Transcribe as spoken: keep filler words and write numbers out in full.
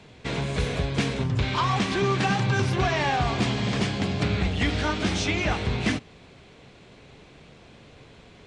Cheer.